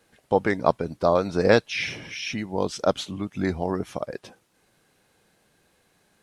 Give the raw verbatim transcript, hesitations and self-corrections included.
bobbing up and down the edge, she was absolutely horrified.